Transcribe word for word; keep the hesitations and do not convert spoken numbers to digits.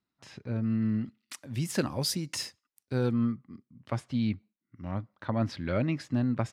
ähm, wie es denn aussieht, ähm, was die, ja, kann man es Learnings nennen, was